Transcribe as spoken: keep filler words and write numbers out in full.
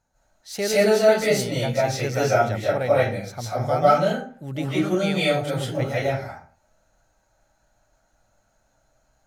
सेरोजा पेजनि गांसे गोजाम बिजाब फरायनो सानहरबानो उदैखौनो मेव मेव सोंबाय थायो आंहा।